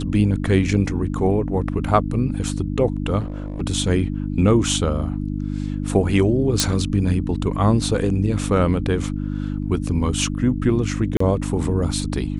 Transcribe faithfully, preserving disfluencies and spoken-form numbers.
been occasion to record what would happen if the doctor were to say, "No, sir," for he always has been able to answer in the affirmative with the most scrupulous regard for veracity.